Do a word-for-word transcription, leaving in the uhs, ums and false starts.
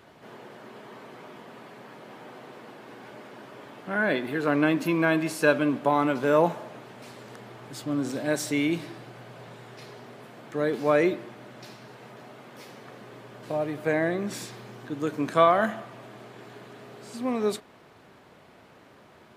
Alright, here's our nineteen ninety-seven Bonneville. This one is the S E. Bright white. Body fairings. Good looking car. This is one of those